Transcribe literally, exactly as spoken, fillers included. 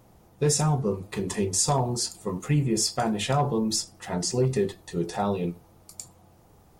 This album contains songs from previous Spanish albums translated to Italian.